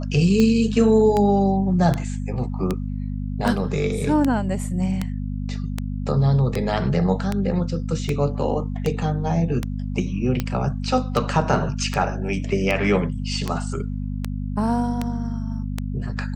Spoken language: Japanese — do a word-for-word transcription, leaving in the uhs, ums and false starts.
営業なんですね、僕。なあ、ので、そうなんですね。ちょっとなので何でもかんでもちょっと仕事って考えるっていうよりかは、ちょっと肩の力抜いてやるようにします。ああ。なんか